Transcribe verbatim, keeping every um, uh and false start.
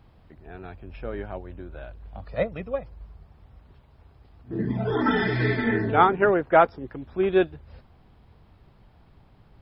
and I can show you how we do that. Okay, lead the way. Down here we've got some completed